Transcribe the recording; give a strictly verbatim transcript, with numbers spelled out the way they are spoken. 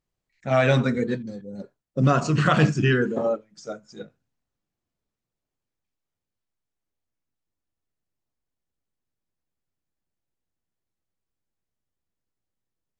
I don't think I did know that. I'm not surprised to hear it, though. That makes sense. Yeah.